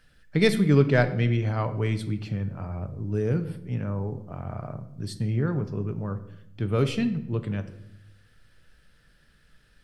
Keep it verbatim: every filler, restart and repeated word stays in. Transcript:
I guess we could look at maybe how ways we can uh, live, you know, uh, this new year with a little bit more devotion, looking at